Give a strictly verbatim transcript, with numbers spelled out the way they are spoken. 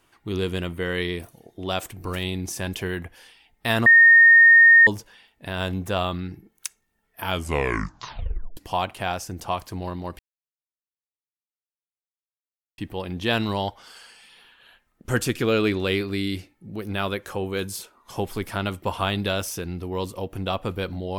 We live in a very left brain centered animal world, and um, as I podcast and talk to more and more people in general, particularly lately, now that COVID's hopefully kind of behind us and the world's opened up a bit more,